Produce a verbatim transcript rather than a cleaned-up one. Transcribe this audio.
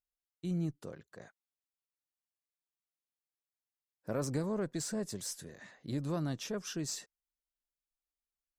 И не только. Разговор о писательстве, едва начавшись,